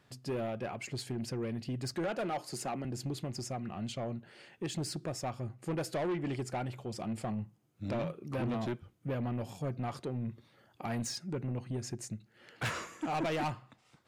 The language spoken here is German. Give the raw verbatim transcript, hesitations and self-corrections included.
der, der Abschlussfilm Serenity. Das gehört dann auch zusammen, das muss man zusammen anschauen. Ist eine super Sache. Von der Story will ich jetzt gar nicht groß anfangen. Hm, da wäre man, wär man noch heute Nacht um eins, wird man noch hier sitzen. Aber ja,